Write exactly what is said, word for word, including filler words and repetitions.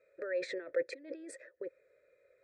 collaboration opportunities with